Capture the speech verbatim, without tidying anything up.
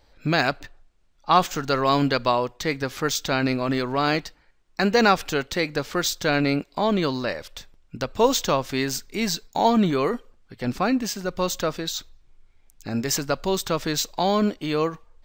Map. After the roundabout, take the first turning on your right, and then after take the first turning on your left. The post office is on your, we can find this is the post office, and this is the post office on your